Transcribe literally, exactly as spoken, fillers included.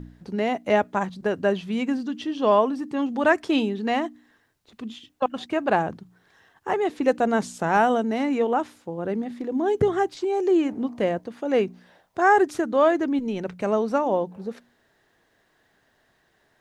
né? É a parte da- das vigas e dos tijolos e tem uns buraquinhos, né? Tipo de tijolos quebrados. Aí minha filha tá na sala, né? E eu lá fora. Aí minha filha, mãe, tem um ratinho ali no teto. Eu falei, para de ser doida, menina, porque ela usa óculos. Eu